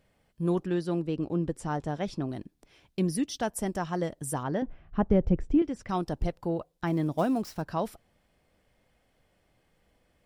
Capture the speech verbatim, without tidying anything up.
Notlösung wegen unbezahlter Rechnungen. Im Südstadtcenter Halle Saale hat der Textildiscounter Pepco einen Räumungsverkauf